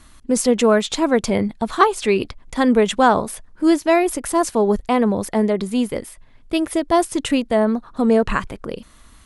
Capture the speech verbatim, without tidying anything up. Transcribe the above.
Mister George Cheverton of High Street, Tunbridge Wells, who is very successful with animals and their diseases, thinks it best to treat them homeopathically.